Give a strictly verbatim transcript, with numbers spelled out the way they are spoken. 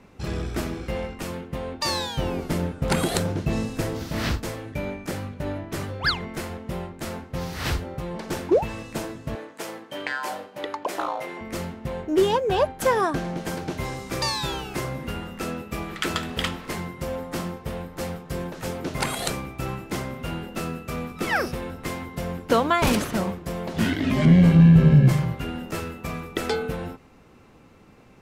¡Bien hecho! Toma eso.